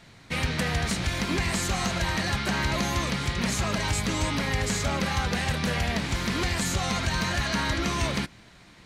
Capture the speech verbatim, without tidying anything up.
Me sobra el ataúd, me sobras tú, me sobra verte, me sobra